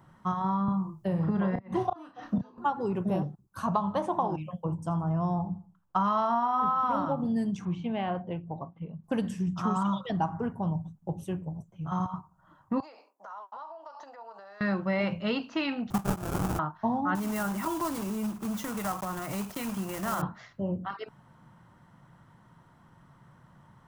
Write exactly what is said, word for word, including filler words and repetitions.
아, 네. 막 그래. 오토바이 타고 이렇게 어. 가방 뺏어가고 어. 이런 거 있잖아요. 그런 아, 거는 조심해야 될 것 같아요. 그래도 조, 아, 조심하면 나쁠 건 없, 없을 것 같아요. 아. 여기 남아공 같은 경우는 왜 에이티엠 기계나 어, 아니면 현금 인, 인출기라고 하는 에이티엠 기계나 네, 네. 아니면